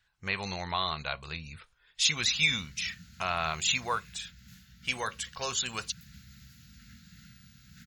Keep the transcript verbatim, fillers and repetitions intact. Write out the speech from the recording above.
Mabel Normand, I believe. She was huge. Um, she worked, he worked closely with